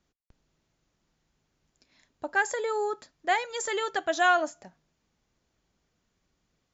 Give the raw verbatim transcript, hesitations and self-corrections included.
пока салют дай мне салюта пожалуйста